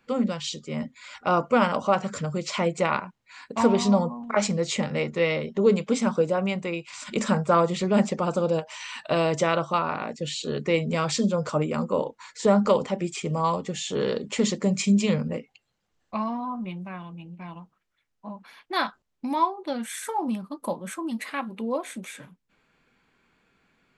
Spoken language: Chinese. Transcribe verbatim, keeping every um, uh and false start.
冻一段时间，呃，不然的话它可能会拆家。特别是那种哦，大型的犬类，对，如果你不想回家面对一团糟，就是乱七八糟的，呃，家的话，就是对，你要慎重考虑养狗。虽然狗它比起猫就是确实更亲近人类。哦，明白了，明白了。哦，那猫的寿命和狗的寿命差不多，是不是？